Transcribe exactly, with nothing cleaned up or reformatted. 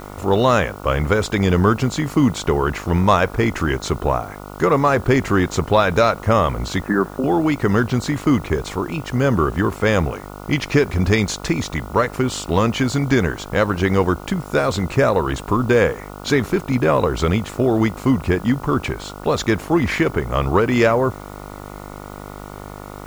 Reliant by investing in emergency food storage from My Patriot Supply. Go to my patriot supply dot com and secure four-week emergency food kits for each member of your family. Each kit contains tasty breakfasts, lunches, and dinners, averaging over two thousand calories per day. Save fifty dollars on each four-week food kit you purchase, plus get free shipping on Ready Hour